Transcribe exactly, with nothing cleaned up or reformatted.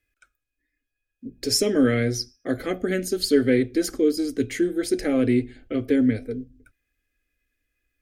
To summarize, our comprehensive survey discloses the true versatility of their method.